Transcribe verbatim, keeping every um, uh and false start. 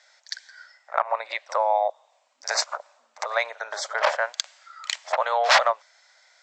And I'm gonna give the this the link in the description. So when you open up